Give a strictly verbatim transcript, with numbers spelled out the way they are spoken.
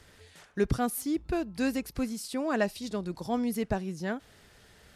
Le principe, deux expositions à l'affiche dans de grands musées parisiens.